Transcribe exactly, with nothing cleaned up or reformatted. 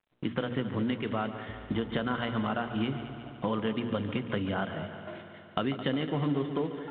इस तरह से भुनने के बाद जो चना है हमारा ये ऑलरेडी बन के तैयार है। अब इस चने को हम दोस्तों